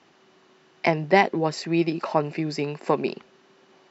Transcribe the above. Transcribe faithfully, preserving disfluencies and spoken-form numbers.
and that was really confusing for me